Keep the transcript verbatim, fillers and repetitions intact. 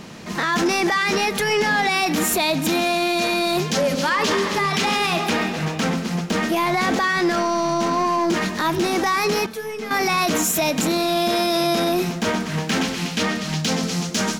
A v nebáně trojnolet sedí, vyváží kalet, jada pánům. A v nebáně trojnolet sedí.